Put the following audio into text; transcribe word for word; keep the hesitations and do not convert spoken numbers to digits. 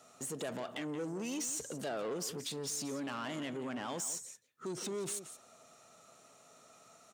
is the devil, and release those, which is you and I and everyone else, who through